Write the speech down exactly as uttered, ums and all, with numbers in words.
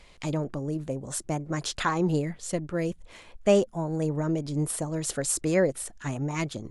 "I don't believe they will spend much time here," said Braith. "They only rummage in cellars for spirits, I imagine."